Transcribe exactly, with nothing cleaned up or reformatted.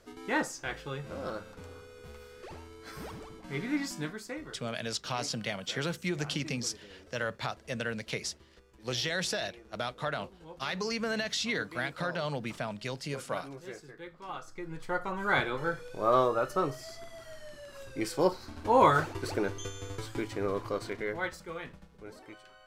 Yes, actually. Huh. Maybe they just never save her. To him and has caused some damage. Here's a few of the key things that are and that are in the case. Leger said about Cardone, I believe in the next year, Grant Cardone will be found guilty of fraud. This is Big Boss. Get in the truck on the right, over. Well, that sounds useful. Or... Just gonna scooch in a little closer here. Or I just go in. I'm gonna scooch.